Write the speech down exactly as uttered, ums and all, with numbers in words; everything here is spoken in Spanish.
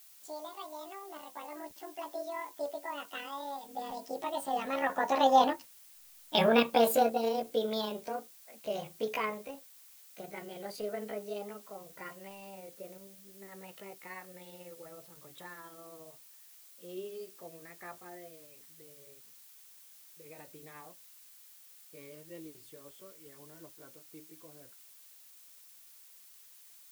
Chile relleno, me recuerda mucho un platillo típico de acá de, de Arequipa que se llama rocoto relleno. Es una especie de pimiento que es picante, que también lo sirven relleno con carne, tiene una mezcla de carne, huevos sancochados y con una capa de, de, de gratinado, que es delicioso y es uno de los platos típicos de acá.